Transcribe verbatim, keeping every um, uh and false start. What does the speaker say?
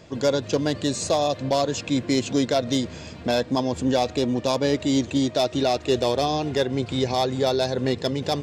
गरज चमक के साथ बारिश की पेशगोई कर दी। महकमा मौसमियात के मुताबिक ईद की तातीलात के दौरान गर्मी की हालिया लहर में कमी का